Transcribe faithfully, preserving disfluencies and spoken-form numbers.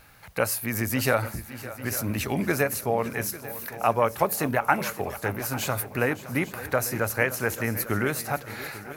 das, wie Sie sicher wissen, nicht umgesetzt worden ist. Aber trotzdem der Anspruch der Wissenschaft blieb, dass sie das Rätsel des Lebens gelöst hat.